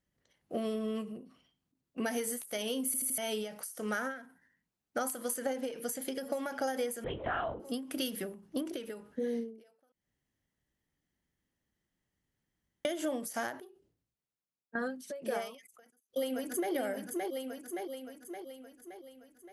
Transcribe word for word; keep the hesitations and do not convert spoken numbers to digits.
um, uma resistência e acostumar, nossa, você vai ver, você fica com uma clareza mental incrível, incrível. Hum. Eu, jejum, sabe? Ah, que legal. E aí as coisas fluem muito melhor, muito melhor, muito melhor, muito melhor, muito melhor, muito melhor.